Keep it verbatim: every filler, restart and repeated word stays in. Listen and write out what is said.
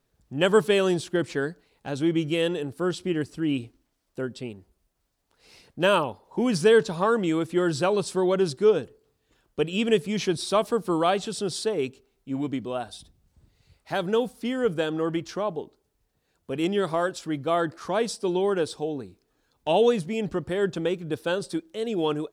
never-failing Scripture as we begin in First Peter three thirteen. Now, who is there to harm you if you are zealous for what is good? But even if you should suffer for righteousness' sake, you will be blessed. Have no fear of them, nor be troubled. But in your hearts regard Christ the Lord as holy, always being prepared to make a defense to anyone who